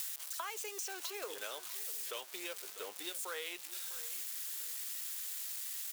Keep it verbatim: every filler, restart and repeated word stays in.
I think so too. You know, don't be don't be afraid.